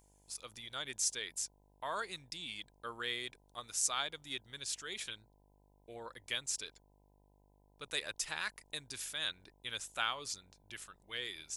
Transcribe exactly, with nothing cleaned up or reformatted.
of the United States are indeed arrayed on the side of the administration or against it, but they attack and defend in a thousand different ways.